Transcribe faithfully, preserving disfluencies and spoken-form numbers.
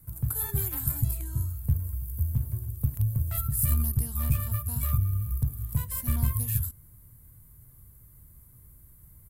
comme à la radio. Ça ne dérangera pas, ça n'empêchera